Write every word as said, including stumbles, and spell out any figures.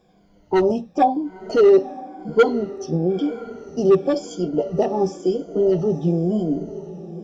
En étant que wanting, il est possible d'avancer au niveau du mean.